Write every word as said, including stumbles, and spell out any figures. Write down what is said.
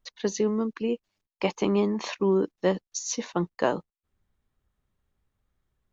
presumably getting in through the siphuncle.